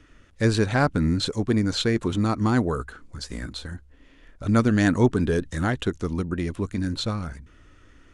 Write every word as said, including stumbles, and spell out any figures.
"As it happens, opening the safe was not my work," was the answer. "Another man opened it, and I took the liberty of looking inside."